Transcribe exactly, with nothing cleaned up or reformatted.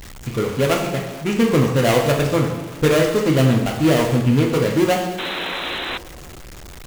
Psicología básica dice conocer a otra persona, pero a esto se llama empatía o sentimiento de ayuda